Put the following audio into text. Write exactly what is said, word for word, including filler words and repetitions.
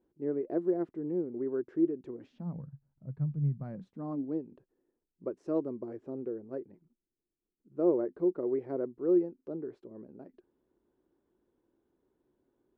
Nearly every afternoon we were treated to a shower, accompanied by a strong wind, but seldom by thunder and lightning, though at Coca we had a brilliant thunderstorm at night.